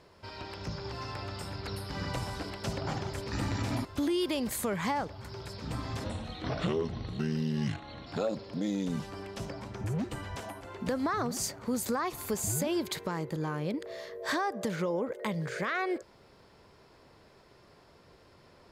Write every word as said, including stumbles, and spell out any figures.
Pleading for help. Help me. Help me. The mouse, whose life was saved by the lion, heard the roar and ran